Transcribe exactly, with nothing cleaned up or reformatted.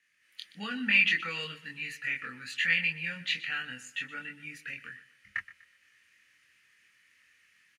One major goal of the newspaper was training young Chicanas to run a newspaper.